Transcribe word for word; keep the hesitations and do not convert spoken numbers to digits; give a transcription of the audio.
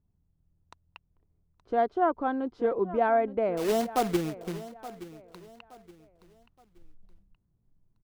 Kyerɛkyerɛkwan no kyerɛ obiara dɛ wɔmfa bankum.